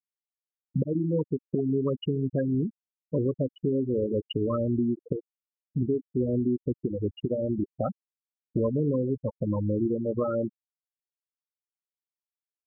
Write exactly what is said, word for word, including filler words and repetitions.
balina okukuumibwa kyenkanyi obutakyebeera kiwandiiko ng'ekiwandiiko kino bwe kirambika wamu n'obutakoma muliro mu bantu.